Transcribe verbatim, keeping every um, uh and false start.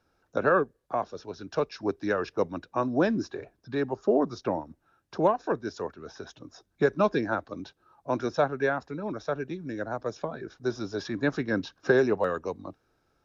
that her office was in touch with the Irish government on Wednesday, the day before the storm, to offer this sort of assistance. Yet nothing happened until Saturday afternoon or Saturday evening at half past five. This is a significant failure by our government.